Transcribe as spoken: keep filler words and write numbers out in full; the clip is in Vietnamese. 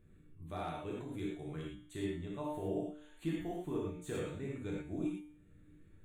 Và với công việc của mình trên những góc phố khiến phố phường trở nên gần gũi.